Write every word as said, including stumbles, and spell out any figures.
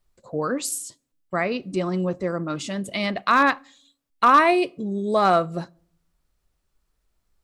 course, right? Dealing with their emotions. And I, I love